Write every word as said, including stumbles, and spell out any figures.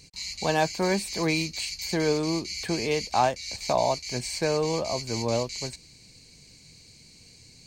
When I first reached through to it, I thought the soul of the world was